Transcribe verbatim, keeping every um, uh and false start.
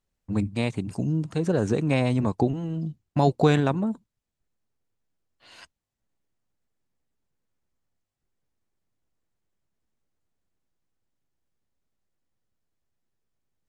Mình nghe thì cũng thấy rất là dễ nghe nhưng mà cũng mau quên lắm á.